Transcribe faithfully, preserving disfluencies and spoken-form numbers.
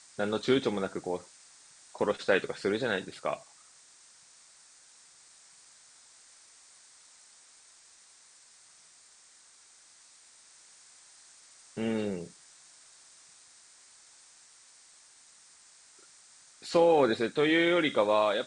何の躊躇もなくこう殺したりとかするじゃないですか。うん。そうですね。というよりかは、やっ